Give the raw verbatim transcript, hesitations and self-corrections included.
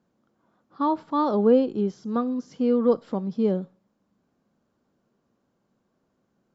how far away is Monk's Hill Road from here